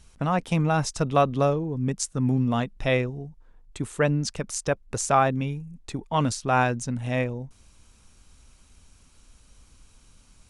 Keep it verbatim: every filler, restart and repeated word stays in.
When I came last to Ludlow, amidst the moonlight pale, two friends kept step beside me, two honest lads in Hale.